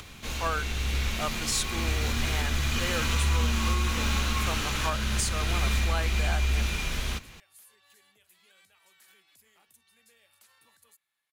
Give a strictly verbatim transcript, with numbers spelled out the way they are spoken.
part of the school, and they are just really moving from the heart. So I want to flag that. And